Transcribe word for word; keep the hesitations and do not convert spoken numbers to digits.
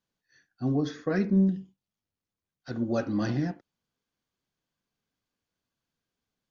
and was frightened at what might happen.